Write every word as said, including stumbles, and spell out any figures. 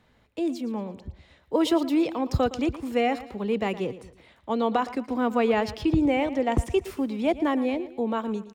et du monde. Aujourd'hui, on troque les couverts pour les baguettes. On embarque pour un voyage culinaire de la street food vietnamienne aux marmites